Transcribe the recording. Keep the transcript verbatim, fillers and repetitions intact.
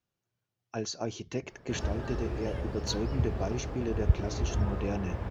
Als Architekt gestaltete er überzeugende Beispiele der klassischen Moderne.